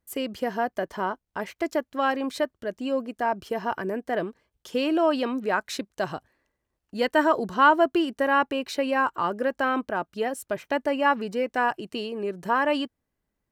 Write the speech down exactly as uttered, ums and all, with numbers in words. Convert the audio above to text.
सेभ्यः तथा अष्टचत्वारिंशत् प्रतियोगिताभ्यः अनन्तरं खेलोयं व्याक्षिप्तः, यतः उभावपि इतरापेक्षया आग्रतां प्राप्य स्पष्टतया विजेता इति निर्धारयितुं।